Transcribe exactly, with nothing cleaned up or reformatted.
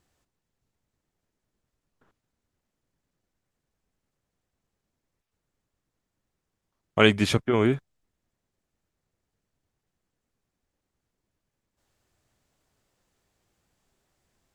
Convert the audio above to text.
En Ligue des Champions, oui.